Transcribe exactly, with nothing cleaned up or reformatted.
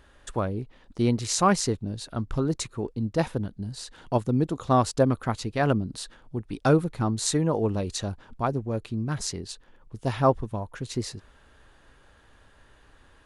This way, the indecisiveness and political indefiniteness of the middle-class democratic elements would be overcome sooner or later by the working masses with the help of our criticism.